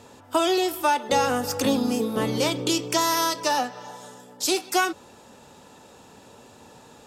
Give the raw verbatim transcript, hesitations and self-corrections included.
Only for dance, screaming, my Lady Gaga. She come.